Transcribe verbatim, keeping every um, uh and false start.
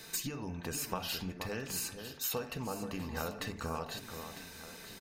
Zur Dosierung des Waschmittels sollte man den Härtegrad